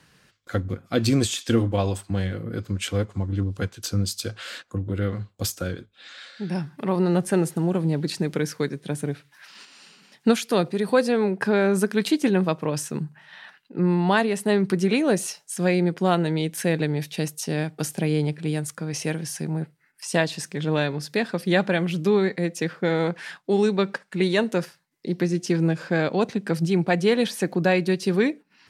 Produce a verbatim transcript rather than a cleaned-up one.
как бы один из четырех баллов мы этому человеку могли бы по этой ценности, грубо говоря, поставить. Да, ровно на ценностном уровне обычно и происходит разрыв. Ну что, переходим к заключительным вопросам. Марья с нами поделилась своими планами и целями в части построения клиентского сервиса, и мы всячески желаем успехов. Я прям жду этих э, улыбок клиентов и позитивных э, откликов. Дим, поделишься, куда идете вы?